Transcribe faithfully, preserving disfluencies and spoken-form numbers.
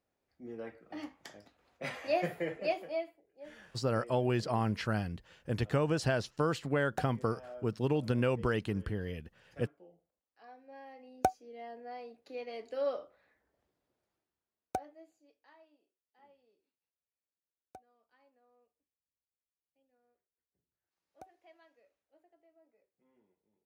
Yes, yes, yes. That are always on trend. And Tecovas has first wear comfort with little to no break-in period. It